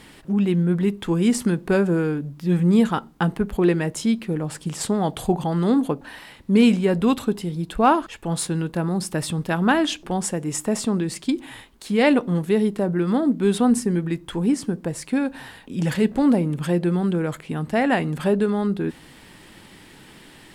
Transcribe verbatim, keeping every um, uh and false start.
où les meublés de tourisme peuvent devenir un peu problématiques lorsqu'ils sont en trop grand nombre. Mais il y a d'autres territoires, je pense notamment aux stations thermales, je pense à des stations de ski, qui, elles, ont véritablement besoin de ces meublés de tourisme parce qu'ils répondent à une vraie demande de leur clientèle, à une vraie demande de...